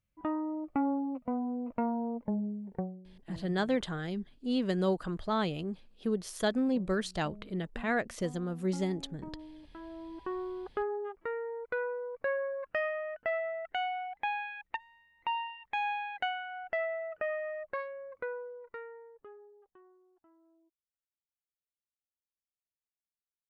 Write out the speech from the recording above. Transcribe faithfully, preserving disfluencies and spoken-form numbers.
At another time, even though complying, he would suddenly burst out in a paroxysm of resentment.